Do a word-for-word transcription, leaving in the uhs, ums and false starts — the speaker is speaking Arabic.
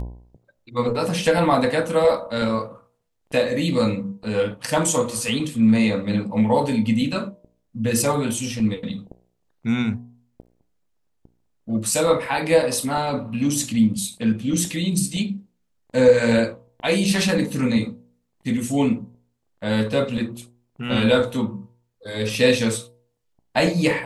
لما بدأت أشتغل مع دكاترة، آه، تقريبا آه، خمسة وتسعين في المية من الأمراض الجديدة بسبب السوشيال ميديا، امم. وبسبب حاجة اسمها بلو سكرينز. البلو سكرينز دي آه، أي شاشة إلكترونية، تليفون، آه، تابلت، آه، امم. لابتوب، آه، شاشة، أي